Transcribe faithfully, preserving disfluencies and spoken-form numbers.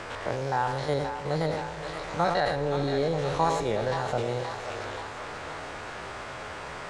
ตอนนี้น้ำไม่ใช่ไม่ใช่นอกจากมีดียังมีข้อเสียเลยครับตอนนี้